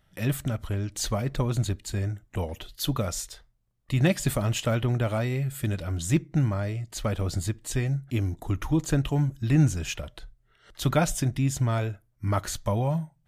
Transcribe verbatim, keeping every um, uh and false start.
elften April zweitausendsiebzehn dort zu Gast. Die nächste Veranstaltung der Reihe findet am siebten Mai zweitausendsiebzehn im Kulturzentrum Linse statt. Zu Gast sind diesmal Max Bauer